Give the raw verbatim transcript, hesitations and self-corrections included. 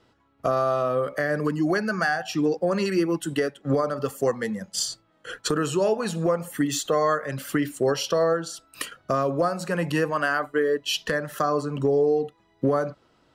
Uh, and when you win the match, you will only be able to get one of the four minions. So there's always one free star and three four stars. Uh, one's going to give on average ten thousand gold, one